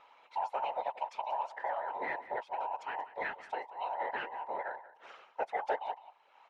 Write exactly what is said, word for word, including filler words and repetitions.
He was unable to continue his career in law enforcement at the time of Black's death on the Iraq border. That's one thing